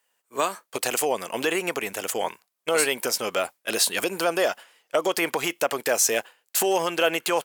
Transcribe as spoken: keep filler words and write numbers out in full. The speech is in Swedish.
Va? På telefonen. Om det ringer på din telefon. Nu har det ringt en snubbe. Eller jag vet inte vem det är. Jag har gått in på hitta punkt se. tvåhundranittioåtta